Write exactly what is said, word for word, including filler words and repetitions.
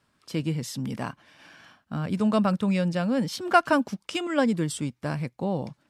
제기했습니다. 아, 이동관 방통위원장은 심각한 국기문란이 될 수 있다 했고